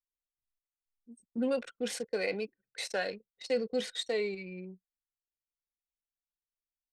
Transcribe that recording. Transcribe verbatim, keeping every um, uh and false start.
Do meu percurso académico, gostei. Gostei do curso, gostei